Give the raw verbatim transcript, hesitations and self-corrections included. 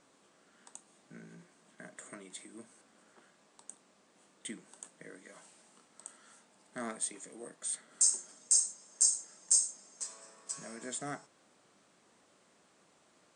Mm, not twenty-two. two. There we go. Now let's see if it works. No, it does not.